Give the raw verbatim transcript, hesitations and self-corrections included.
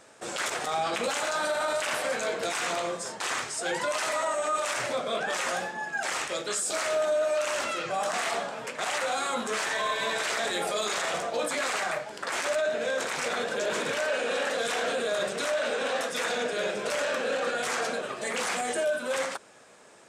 I'm laughing about so dark, but the sun tomorrow, and I'm ready for love. All together.